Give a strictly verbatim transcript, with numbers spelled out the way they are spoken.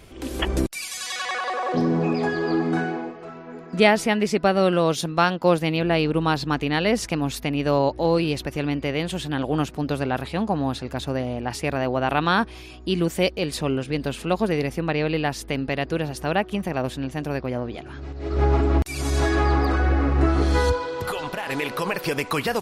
Ya se han disipado los bancos de niebla y brumas matinales que hemos tenido hoy, especialmente densos en algunos puntos de la región, como es el caso de la Sierra de Guadarrama, y luce el sol, los vientos flojos de dirección variable y las temperaturas hasta ahora quince grados en el centro de Collado Villalba. Comprar en el comercio de Collado